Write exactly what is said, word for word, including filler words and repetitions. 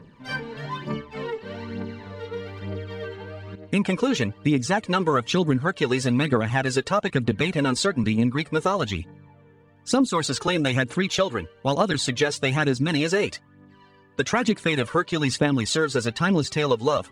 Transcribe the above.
In conclusion, the exact number of children Hercules and Megara had is a topic of debate and uncertainty in Greek mythology. Some sources claim they had three children, while others suggest they had as many as eight. The tragic fate of Hercules' family serves as a timeless tale of love,